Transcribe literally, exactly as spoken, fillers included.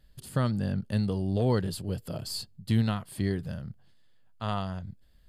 from them, and the Lord is with us. Do not fear them. Um,